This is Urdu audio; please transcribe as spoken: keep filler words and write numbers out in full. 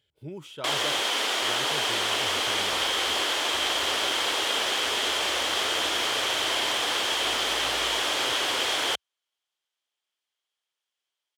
ہوں شاہ بخش ذائقہ جناب حسین